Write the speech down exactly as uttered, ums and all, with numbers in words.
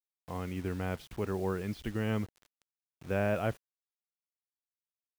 on either Maps, Twitter, or Instagram that I